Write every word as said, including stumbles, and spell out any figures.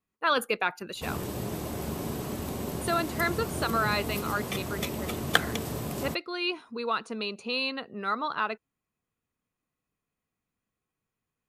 Now let's get back to the show. So in terms of summarizing our taper nutrition here, typically we want to maintain normal adequate